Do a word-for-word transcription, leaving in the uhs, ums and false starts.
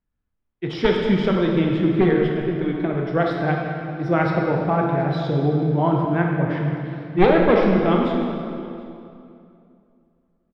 It's just two Summer League games, who cares? I think that we've kind of addressed that these last couple of podcasts, so we'll move on from that question. The other question becomes,